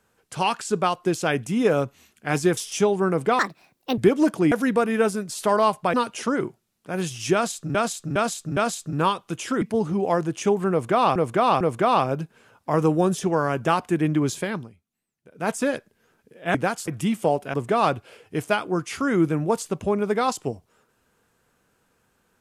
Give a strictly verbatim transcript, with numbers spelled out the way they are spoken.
talks about this idea as if children of God. And biblically, everybody doesn't start off by not true. That is just, just, just, just not the truth. People who are the children of God, of God, of God, are the ones who are adopted into his family. That's it. And that's the default of God. If that were true, then what's the point of the gospel?